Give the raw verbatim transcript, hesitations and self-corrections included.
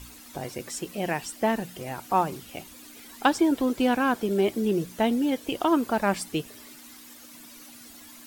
eräs tärkeä aihe. Asiantuntijaraatimme nimittäin mietti ankarasti,